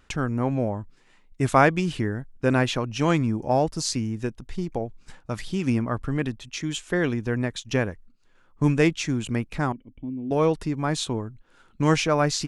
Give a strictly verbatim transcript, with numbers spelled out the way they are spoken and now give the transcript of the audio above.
turn no more. If I be here, then I shall join you all to see that the people of Helium are permitted to choose fairly their next Jeddak. Whom they choose may count upon the loyalty of my sword, nor shall I seek